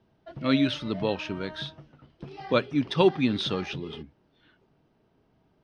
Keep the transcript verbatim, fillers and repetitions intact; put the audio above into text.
no use for the Bolsheviks, but utopian socialism.